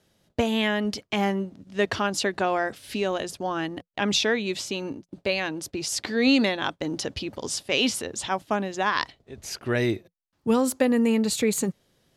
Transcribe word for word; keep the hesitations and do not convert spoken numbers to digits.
band and the concert goer feel as one. I'm sure you've seen bands be screaming up into people's faces. How fun is that? It's great. Will's been in the industry since